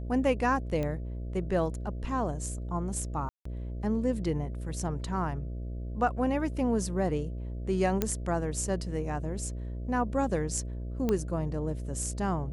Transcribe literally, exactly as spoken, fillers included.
When they got there, they built a palace on the spot and lived in it for some time. But when everything was ready, the youngest brother said to the others, "Now, brothers, who is going to lift the stone?"